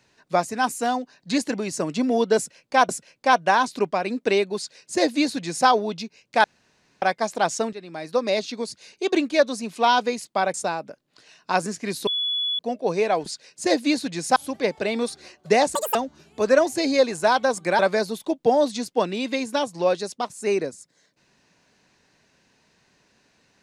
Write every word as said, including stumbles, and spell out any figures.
Vacinação, distribuição de mudas, cadastro para empregos, serviço de saúde, para castração de animais domésticos e brinquedos infláveis para a criançada. As inscrições para concorrer aos serviços de superprêmios dessa ação poderão ser realizadas através dos cupons disponíveis nas lojas parceiras.